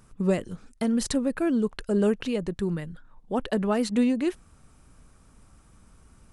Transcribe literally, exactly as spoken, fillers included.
Well, and Mister Wicker looked alertly at the two men. What advice do you give?